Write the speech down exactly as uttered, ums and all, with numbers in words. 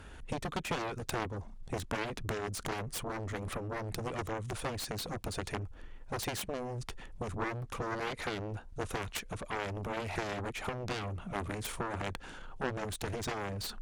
He took a chair at the table, his bright bird's glance wandering from one to the other of the faces opposite him, as he smoothed with one claw-like hand the thatch of iron-grey hair which hung down over his forehead, almost to his eyes.